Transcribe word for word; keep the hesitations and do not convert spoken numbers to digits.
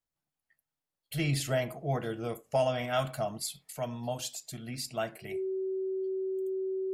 Please rank order the following outcomes from most to least likely.